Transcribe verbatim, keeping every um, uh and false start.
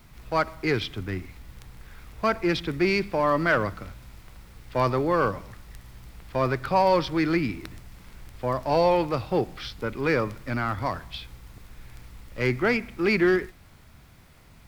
what is to be. What is to be for America, for the world, for the cause we lead, for all the hopes that live in our hearts. A great leader